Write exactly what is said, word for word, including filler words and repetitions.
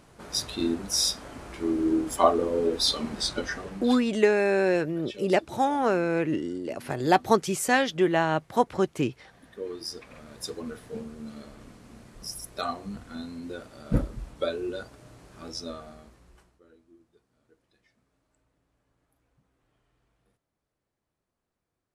skills to follow some discussions. Où il, euh, il apprend euh, l- enfin, l'apprentissage de la propreté. Because uh, it's a wonderful uh, town and uh, Bell has a very good reputation.